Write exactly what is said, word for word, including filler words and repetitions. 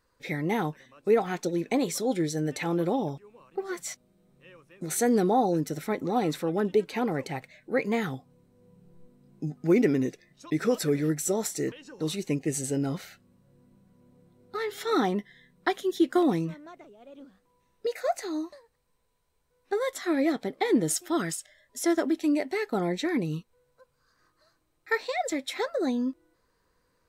Here now, we don't have to leave any soldiers in the town at all. What? We'll send them all into the front lines for one big counterattack, right now. Wait a minute. Mikoto, you're exhausted. Don't you think this is enough? I'm fine. I can keep going. Mikoto! Let's hurry up and end this farce, so that we can get back on our journey. Her hands are trembling.